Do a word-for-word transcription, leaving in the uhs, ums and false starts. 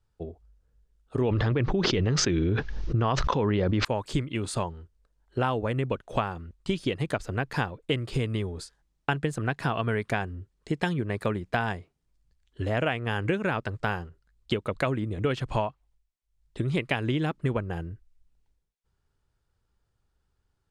รวมทั้งเป็นผู้เขียนหนังสือ North Korea Before Kim Il-sung เล่าไว้ในบทความที่เขียนให้กับสำนักข่าว เอ็น เค News อันเป็นสำนักข่าวอเมริกันที่ตั้งอยู่ในเกาหลีใต้และรายงานเรื่องราวต่างๆเกี่ยวกับเกาหลีเหนือโดยเฉพาะถึงเหตุการณ์ลี้ลับในวันนั้น